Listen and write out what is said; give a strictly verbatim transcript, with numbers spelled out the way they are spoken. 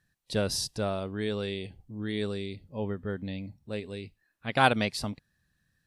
just uh, really, really overburdening lately. I got to make some